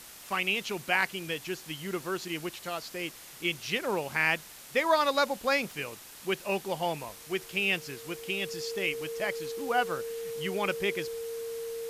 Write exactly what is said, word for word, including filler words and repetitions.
financial backing that just the University of Wichita State in general had, they were on a level playing field with Oklahoma, with Kansas, with Kansas State, with Texas, whoever you want to pick as